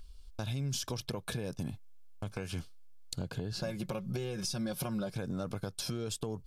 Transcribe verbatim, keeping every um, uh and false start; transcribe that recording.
Það er heimskortur á kreatíni. Það er crazy. Það er crazy. Það er ekki bara við sem ég að framlega kreatín, það er bara tvö stór